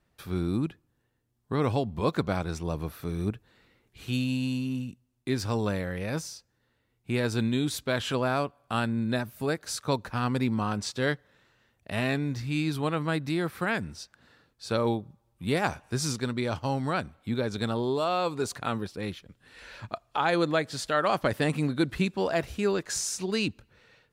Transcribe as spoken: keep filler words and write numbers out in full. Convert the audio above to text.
food, wrote a whole book about his love of food. He is hilarious. He has a new special out on Netflix called Comedy Monster, and he's one of my dear friends. So, yeah, this is going to be a home run. You guys are going to love this conversation. I would like to start off by thanking the good people at Helix Sleep.